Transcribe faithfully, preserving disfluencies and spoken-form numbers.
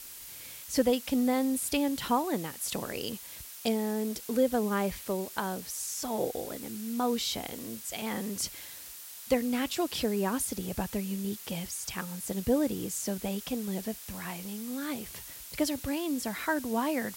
so they can then stand tall in that story and live a life full of soul and emotions and their natural curiosity about their unique gifts, talents, and abilities, so they can live a thriving life. Because our brains are hardwired